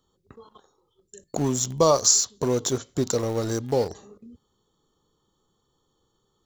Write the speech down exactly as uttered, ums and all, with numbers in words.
кузбасс против питера волейбол